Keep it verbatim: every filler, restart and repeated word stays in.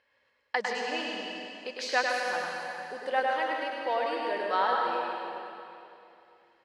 ਅਜਿਹੇ ਹੀ ਇੱਕ ਸ਼ਖਸ ਹਨ ਉੱਤਰਾਖੰਡ ਦੇ ਪੌੜੀ ਗੜਵਾਲ ਦੇ